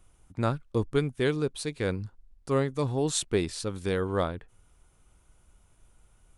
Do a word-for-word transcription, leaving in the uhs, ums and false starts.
not open their lips again during the whole space of their ride.